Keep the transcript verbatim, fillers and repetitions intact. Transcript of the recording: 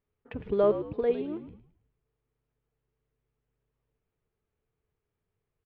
of love playing?